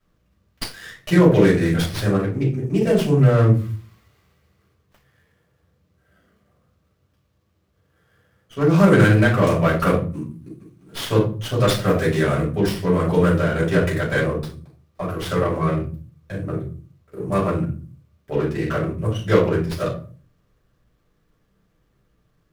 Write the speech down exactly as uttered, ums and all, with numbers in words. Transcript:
geopolitiikasta sellainen, miten sun... Se on aika harvinainen näköala, vaikka sotastrategiaan, puolustusvoiman komentajan, että jälkikäteen olet alkanut seuraamaan enemmän maailman politiikan, no, geopoliittista